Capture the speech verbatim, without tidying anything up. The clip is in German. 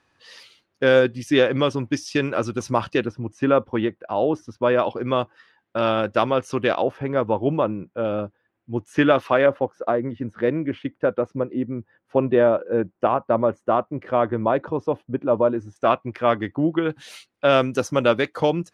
äh, die sie ja immer so ein bisschen, also das macht ja das Mozilla-Projekt aus. Das war ja auch immer äh, damals so der Aufhänger, warum man äh, Mozilla Firefox eigentlich ins Rennen geschickt hat, dass man eben von der äh, Dat- damals Datenkrake Microsoft, mittlerweile ist es Datenkrake Google, ähm, dass man da wegkommt